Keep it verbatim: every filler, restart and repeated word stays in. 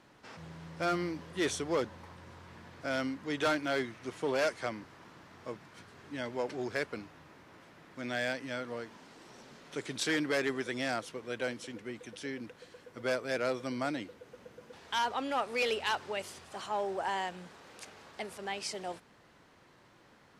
Um, yes, it would. Um, we don't know the full outcome of, you know, what will happen when they are, you know, like, they're concerned about everything else, but they don't seem to be concerned about that other than money. Um, I'm not really up with the whole um, information of